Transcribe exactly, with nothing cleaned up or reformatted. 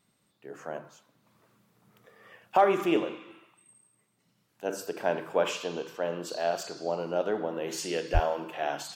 dear friends. How are you feeling? That's the kind of question that friends ask of one another when they see a downcast